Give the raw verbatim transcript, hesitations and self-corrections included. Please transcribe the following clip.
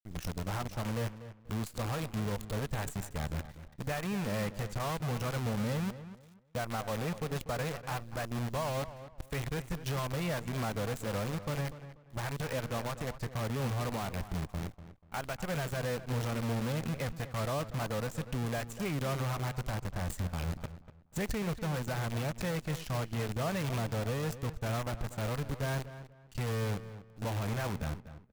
شده و هم شامل روستاهای دورافتاده تأسیس کردند. در این کتاب مجار مومن در مقاله خودش برای اولین بار فهرست جامعی از این مدارس ارائه میکنه و همینطور اقدامات ابتکاری اونها رو معرفی میکنه. البته به نظر مجار مومن این ابتکارات مدارس دولتی ایران رو هم حتی تحت تاثیر قرار داد. ذکر این نکته های اهمیته که شاگردان این مدارس دختران و پسرانی بودند که باهایی نبودند